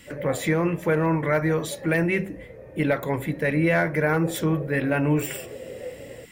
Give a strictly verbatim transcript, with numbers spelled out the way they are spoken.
La actuación fueron Radio Splendid y la Confitería Grand Sud de Lanús.